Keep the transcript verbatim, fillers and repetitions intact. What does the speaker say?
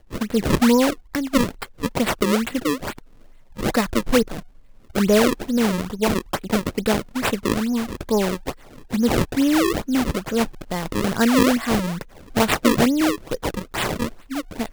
something small and neat had just been introduced, a scrap of paper, and there it remained white against the darkness of the unwashed boards, a mysterious message left there with an unknown hand, whilst the unknown footsteps swiftly crept